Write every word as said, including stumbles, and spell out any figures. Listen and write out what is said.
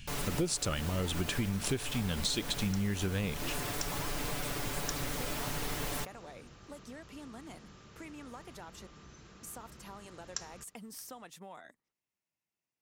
At this time I was between fifteen and sixteen years of age. Getaway, like European linen, premium luggage option, soft Italian leather bags, and so much more.